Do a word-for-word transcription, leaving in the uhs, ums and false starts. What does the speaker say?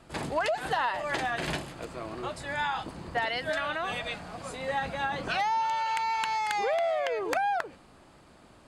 What is That's that? That's that one. Hooks are out. That is an Ono? See that, guys? Yeah!